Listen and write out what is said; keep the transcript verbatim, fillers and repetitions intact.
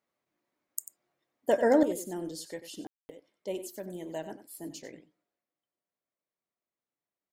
The earliest known description of it dates from the eleventh century.